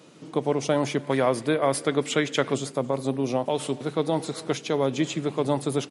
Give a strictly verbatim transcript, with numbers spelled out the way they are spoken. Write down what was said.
Tylko poruszają się pojazdy, a z tego przejścia korzysta bardzo dużo osób wychodzących z kościoła, dzieci wychodzące ze szkoły.